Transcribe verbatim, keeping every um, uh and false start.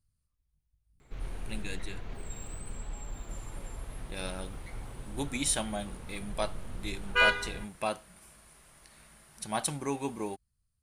paling gajah. Ya gue bisa main E empat D empat C empat macam-macam bro gue bro.